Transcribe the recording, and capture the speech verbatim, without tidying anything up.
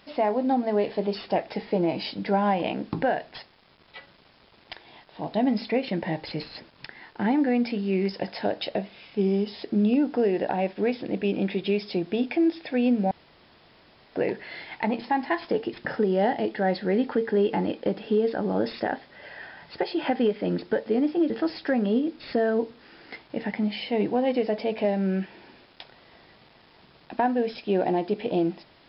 So I would normally wait for this step to finish drying, but for demonstration purposes, I'm going to use a touch of this new glue that I've recently been introduced to, Beacon's three in one glue, and it's fantastic. It's clear, it dries really quickly, and it adheres a lot of stuff, especially heavier things, but the only thing is it's a little stringy. So if I can show you, what I do is I take um, a bamboo skewer and I dip it in